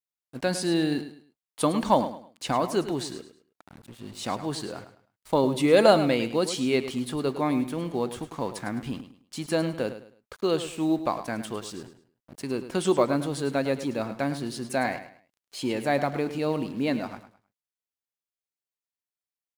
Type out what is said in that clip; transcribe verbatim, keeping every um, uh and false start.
但是总统乔治·布什就是小布什啊，否决了美国企业提出的关于中国出口产品激增的特殊保障措施。这个特殊保障措施大家记得，当时是在写在 W T O 里面的哈。